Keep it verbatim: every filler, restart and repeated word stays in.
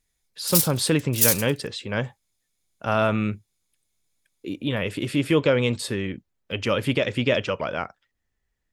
sometimes silly things you don't notice, you know. Um, you know, if if if you're going into a job, if you get if you get a job like that,